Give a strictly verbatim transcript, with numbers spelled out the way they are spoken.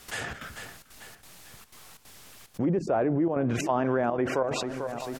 We decided we wanted to define reality for ourselves.